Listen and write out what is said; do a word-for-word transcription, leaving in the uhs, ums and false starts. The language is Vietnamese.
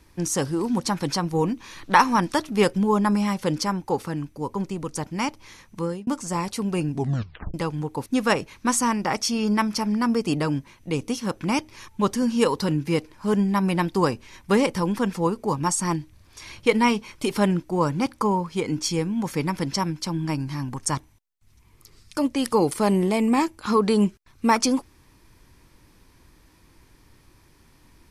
sở hữu một trăm phần trăm vốn, đã hoàn tất việc mua năm mươi hai phần trăm cổ phần của công ty bột giặt Net với mức giá trung bình bốn nghìn đồng một cổ. Như vậy, Masan đã chi năm trăm năm mươi tỷ đồng để tích hợp Net, một thương hiệu thuần Việt hơn năm mươi năm tuổi, với hệ thống phân phối của Masan. Hiện nay, thị phần của Netco hiện chiếm một phẩy năm phần trăm trong ngành hàng bột giặt. Công ty cổ phần Landmark Holding, mã chứng